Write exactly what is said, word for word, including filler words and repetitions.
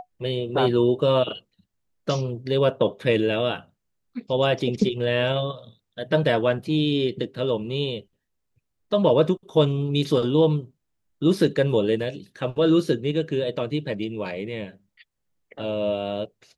ไม่ไม่รู้ก็ต้องเรียกว่าตกเทรนด์แล้วอ่ะเพราะว่าจริงๆแล้วตั้งแต่วันที่ตึกถล่มนี่ต้องบอกว่าทุกคนมีส่วนร่วมรู้สึกกันหมดเลยนะคำว่ารู้สึกนี่ก็คือไอ้ตอนที่แผ่นดินไหวเนี่ยเอ่อ